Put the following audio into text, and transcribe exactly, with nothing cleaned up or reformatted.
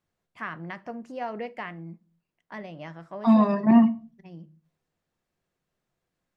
ถามนักท่องเที่ยวด้วยกันอะไรอย่างเงี้ยค่ะเขาก็อ๋อช่วยให้